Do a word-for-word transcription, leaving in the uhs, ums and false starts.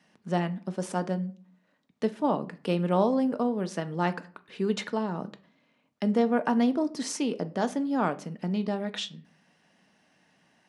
Then, of a sudden, the fog came rolling over them like a huge cloud, and they were unable to see a dozen yards in any direction.